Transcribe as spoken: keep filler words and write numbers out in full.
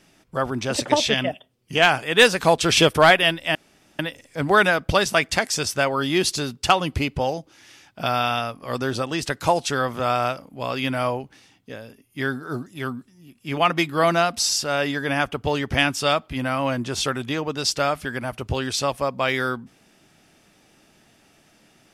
Reverend Jessica Shen. Yeah, it is a culture shift, right? And, and and and we're in a place like Texas that we're used to telling people, uh, or there's at least a culture of, uh, well, you know, uh, you're you're you want to be grown-ups, uh, you're going to have to pull your pants up, you know, and just sort of deal with this stuff. You're going to have to pull yourself up by your